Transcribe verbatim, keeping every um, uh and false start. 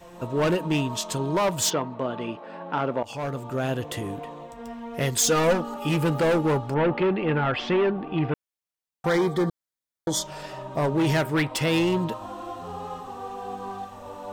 of what it means to love somebody out of a heart of gratitude. And so, even though we're broken in our sin, even craved in uh, we have retained